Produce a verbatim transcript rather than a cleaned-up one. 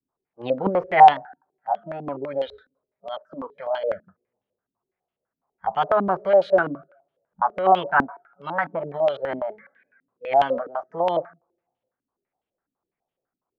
Не бойся, отныне будешь лучшим человеком. А потом мы слышим о том, как Матерь Божия, Иоанн Богослов,